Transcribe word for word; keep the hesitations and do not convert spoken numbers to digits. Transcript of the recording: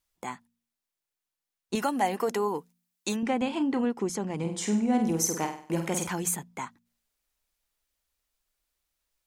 있다. 이것 말고도 인간의 행동을 구성하는 중요한 요소가 몇 가지 더 있었다.